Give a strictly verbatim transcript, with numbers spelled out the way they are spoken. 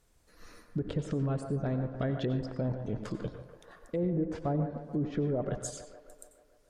The castle was designed by James Bradley Fuller, aided by Ussher Roberts.